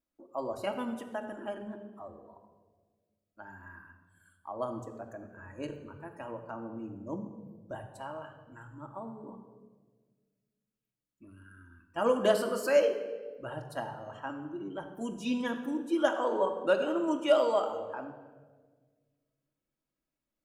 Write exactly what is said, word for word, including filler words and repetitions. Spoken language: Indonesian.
Allah. Siapa yang menciptakan airnya? Allah. Nah, Allah menciptakan air, maka kalau kamu minum, bacalah nama Allah. Nah, kalau udah selesai, baca alhamdulillah, pujinya pujilah Allah. Bagaimana muji Allah? Alhamdulillah.